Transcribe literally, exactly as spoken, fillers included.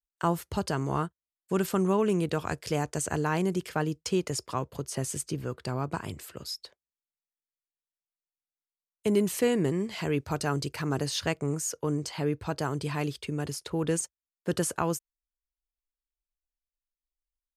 Auf Pottermore wurde von Rowling jedoch erklärt, dass alleine die Qualität des Brauprozesses die Wirkdauer beeinflusst. In den Filmen Harry Potter und die Kammer des Schreckens und Harry Potter und die Heiligtümer des Todes wird das Aus